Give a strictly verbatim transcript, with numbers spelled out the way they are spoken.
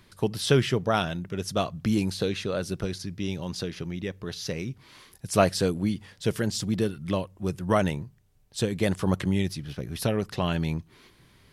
It's called The Social Brand, but it's about being social as opposed to being on social media per se. It's like, so we, so for instance, we did a lot with running. So again, from a community perspective, we started with climbing.